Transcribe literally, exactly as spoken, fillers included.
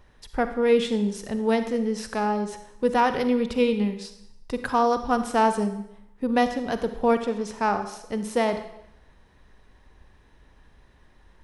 preparations and went in disguise, without any retainers, to call upon Sazan, who met him at the porch of his house, and said,